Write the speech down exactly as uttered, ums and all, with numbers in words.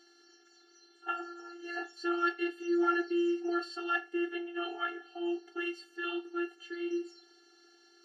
Uh, yeah, so if you want to be more selective and you don't want your whole place filled with trees,